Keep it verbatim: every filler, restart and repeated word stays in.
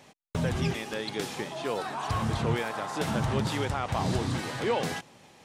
在今年的一个选秀的球员来讲，是很多机会他要把握住的。哎呦！